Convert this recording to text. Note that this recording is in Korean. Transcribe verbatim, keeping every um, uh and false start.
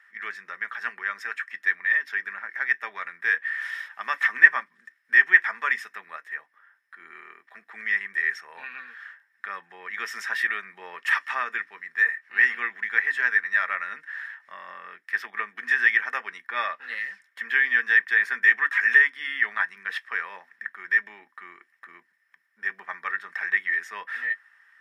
이루어진다면 가장 모양새가 좋기 때문에 저희들은 하겠다고 하는데 아마 당내 반, 내부의 반발이 있었던 것 같아요. 그 국민의힘 내에서. 음. 그러니까 뭐 이것은 사실은 뭐 좌파들 법인데 음. 왜 이걸 우리가 해줘야 되느냐라는 어, 계속 그런 문제 제기를 하다 보니까 네. 김종인 위원장 입장에서는 내부를 달래기용 아닌가 싶어요. 그 내부 그, 그 내부 반발을 좀 달래기 위해서. 네.